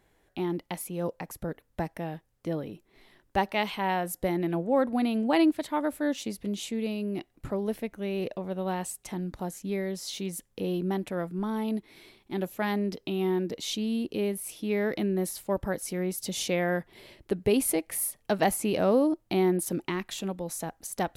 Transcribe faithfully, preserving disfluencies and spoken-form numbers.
and S E O expert Becca Dilley. Becca has been an award-winning wedding photographer. She's been shooting prolifically over the last ten plus years. She's a mentor of mine and a friend, and she is here in this four-part series to share the basics of S E O and some actionable steps